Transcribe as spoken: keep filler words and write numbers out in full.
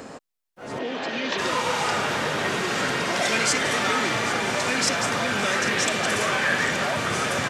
forty years ago. twenty-sixth of June, twenty-sixth of June nineteen seventy-one.